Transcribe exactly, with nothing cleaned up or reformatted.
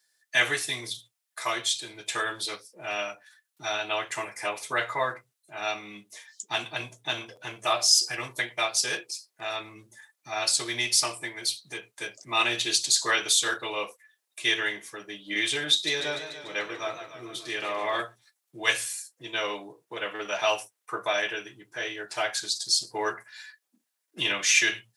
everything's couched in the terms of uh, an electronic health record. Um, and, and, and, and that's, I don't think that's it. Um, uh, so we need something that's, that, that manages to square the circle of catering for the user's data, whatever that, those data are, with, you know, whatever the health provider that you pay your taxes to support, you know, should